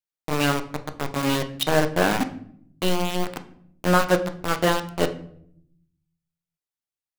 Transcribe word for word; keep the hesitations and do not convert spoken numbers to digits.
miałam prawdopodobnie przerwę i nawet zastanawiałam się,